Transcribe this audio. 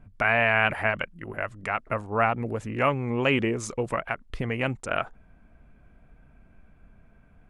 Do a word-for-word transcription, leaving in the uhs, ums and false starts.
bad habit you have got of riding with young ladies over at Pimienta.